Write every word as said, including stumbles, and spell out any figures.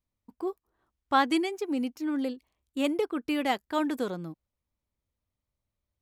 നോക്കൂ, പതിനഞ്ച് മിനിറ്റിനുള്ളിൽ എൻറെ കുട്ടിയുടെ അക്കൗണ്ട് തുറന്നു.